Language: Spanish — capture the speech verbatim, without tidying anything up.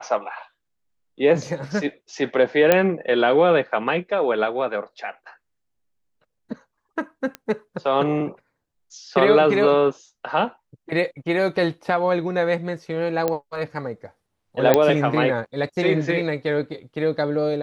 hablar. Y es si, si prefieren el agua de Jamaica o el agua de horchata. Son, son creo, las creo, dos. Ajá. Creo, creo que el Chavo alguna vez mencionó el agua de Jamaica. El agua de Jamaica. La chilindrina, sí, sí. creo, que, creo que habló del